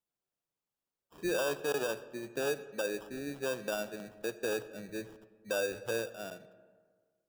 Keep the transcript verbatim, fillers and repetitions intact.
Two also was tutored by the School of Dance in Stuttgart and Dutch by her aunt.